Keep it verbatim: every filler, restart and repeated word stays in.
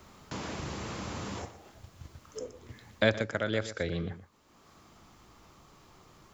Это королевское имя.